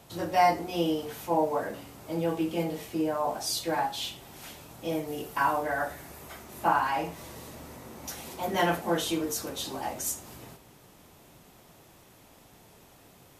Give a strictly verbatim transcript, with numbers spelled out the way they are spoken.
the bent knee forward, and you'll begin to feel a stretch in the outer thigh. And then of course you would switch legs.